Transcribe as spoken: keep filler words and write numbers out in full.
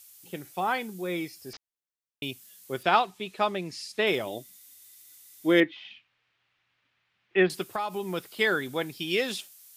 can find ways to see without becoming stale, which is the problem with Carey. When he is